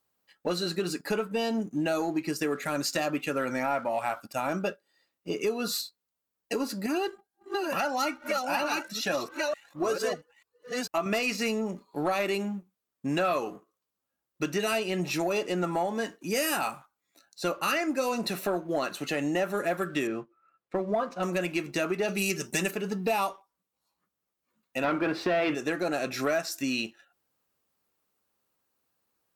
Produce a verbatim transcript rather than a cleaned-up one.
Was it as good as it could have been? No, because they were trying to stab each other in the eyeball half the time. But it, it was, it was good. I liked the, I liked the show. Was it this amazing writing? No. But did I enjoy it in the moment? Yeah. So I am going to, for once, which I never ever do, for once I'm going to give W W E the benefit of the doubt. And I'm going to say that they're going to address the